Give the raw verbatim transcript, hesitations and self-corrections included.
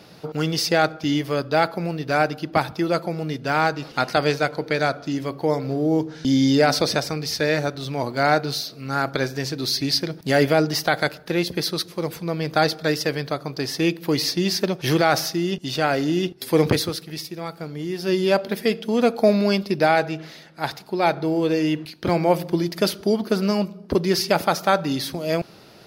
uma iniciativa da comunidade, que partiu da comunidade, através da cooperativa Coamor e a Associação de Serra dos Morgados, na presidência do Cícero. E aí vale destacar que três pessoas que foram fundamentais para esse evento acontecer, que foi Cícero, Juraci e Jair, foram pessoas que vestiram a camisa, e a Prefeitura, como entidade articuladora e que promove políticas públicas, não podia se afastar disso. É um